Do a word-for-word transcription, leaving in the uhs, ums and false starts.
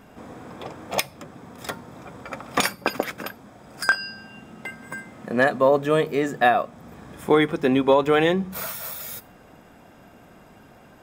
And that ball joint is out. Before you put the new ball joint in,